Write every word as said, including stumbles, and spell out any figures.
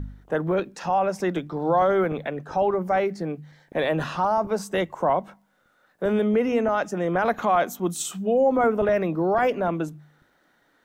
that work tirelessly to grow and, and cultivate and, and, and harvest their crop. Then the Midianites and the Amalekites would swarm over the land in great numbers.